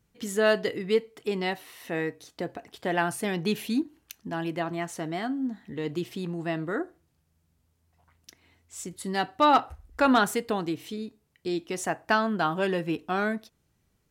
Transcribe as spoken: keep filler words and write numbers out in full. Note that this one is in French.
Épisode huit et neuf euh, qui t'a, qui t'a lancé un défi dans les dernières semaines, le défi Movember. Si tu n'as pas commencé ton défi et que ça te tente d'en relever un,